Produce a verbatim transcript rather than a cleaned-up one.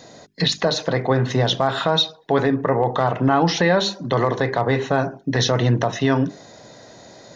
Estas frecuencias bajas pueden provocar náuseas, dolor de cabeza, desorientación.